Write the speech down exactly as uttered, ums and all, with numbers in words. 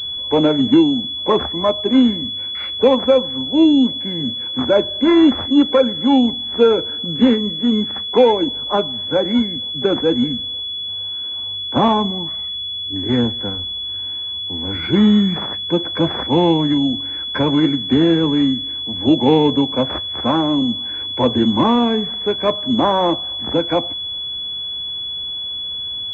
Пональю, посмотри, что за звуки, за песни польются день деньской от зари до зари. Там уж лето, ложись под косою, ковыль белый, в угоду ковцам, подымайся копна за копна.